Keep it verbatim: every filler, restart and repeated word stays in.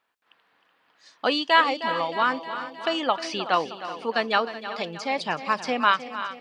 我依家喺銅鑼灣飛樂士道附近有停車場泊車嗎